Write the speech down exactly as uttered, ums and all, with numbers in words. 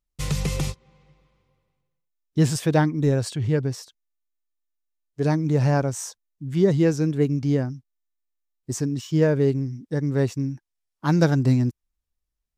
Jesus, wir danken dir, dass du hier bist. Wir danken dir, Herr, dass wir hier sind wegen dir. Wir sind nicht hier wegen irgendwelchen anderen Dingen.